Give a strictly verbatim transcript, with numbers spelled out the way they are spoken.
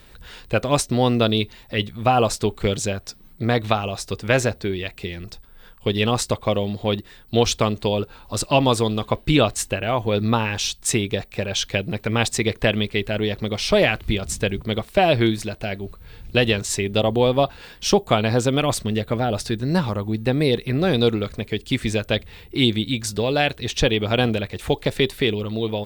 Tehát azt mondani egy választókörzet megválasztott vezetőjeként, hogy én azt akarom, hogy mostantól az Amazonnak a piactere, ahol más cégek kereskednek, tehát más cégek termékeit árulják meg, a saját piacterük, meg a felhőüzletáguk legyen szétdarabolva, sokkal nehezebb, mert azt mondják a választói, de ne haragudj, de miért? Én nagyon örülök neki, hogy kifizetek évi x dollárt, és cserébe, ha rendelek egy fogkefét, fél óra múlva